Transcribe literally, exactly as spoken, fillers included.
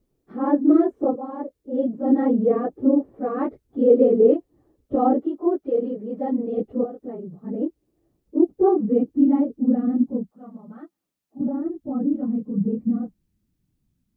जहाजमा सवार एकजना यात्रु फ्राट केलेले टर्कीको टेलिभिजन नेटवर्कलाई भने उक्त व्यक्तिलाई उडानको क्रममा कुरान पढिरहेको देख्न